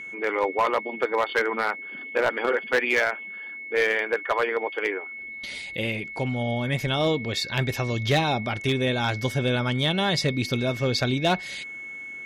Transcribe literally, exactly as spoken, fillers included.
de lo cual apunta que va a ser una de las mejores ferias de, del caballo que hemos tenido. Eh, como he mencionado, pues ha empezado ya a partir de las doce de la mañana ese pistoletazo de salida.